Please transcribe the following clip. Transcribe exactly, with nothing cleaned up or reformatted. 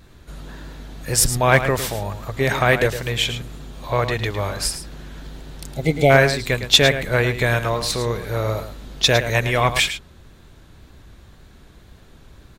is microphone. Okay, high definition audio device. Okay guys, you can check, uh, you can also uh, check any option